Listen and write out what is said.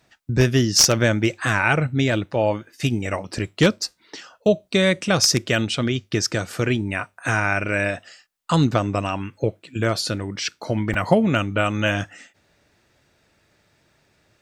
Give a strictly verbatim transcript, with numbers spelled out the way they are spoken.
bevisa vem vi är med hjälp av fingeravtrycket. Och eh, klassikern som vi icke ska förringa är eh, användarnamn och lösenordskombinationen. Den eh,